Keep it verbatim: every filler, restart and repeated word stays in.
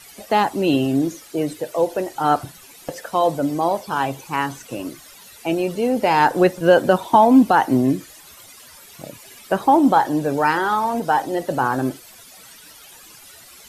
What that means is to open up what's called the multitasking. And you do that with the, the home button. Okay. The home button, the round button at the bottom,